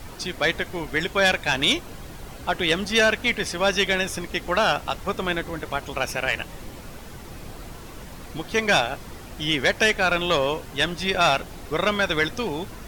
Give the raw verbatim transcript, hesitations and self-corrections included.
బయటకు వెళ్ళిపోయారు. కానీ అటు ఎంజీఆర్కి ఇటు శివాజీ గణేశన్కి కూడా అద్భుతమైనటువంటి పాటలు రాశారు ఆయన. ముఖ్యంగా ఈ వేటైకారంలో ఎంజీఆర్ గుర్రం మీద వెళుతూ